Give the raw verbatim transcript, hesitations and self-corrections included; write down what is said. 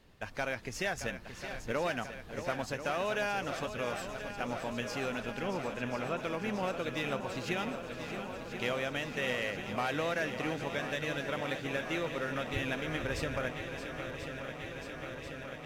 las cargas que se hacen. Pero bueno, estamos a esta hora, nosotros estamos convencidos de nuestro triunfo porque tenemos los datos, los mismos datos que tiene la oposición, que obviamente valora el triunfo que han tenido en el tramo legislativo, pero no tienen la misma impresión para